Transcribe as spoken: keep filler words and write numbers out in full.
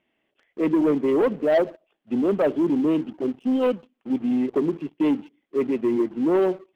And when they walked out, the members who remained continued with the committee stage, and they had no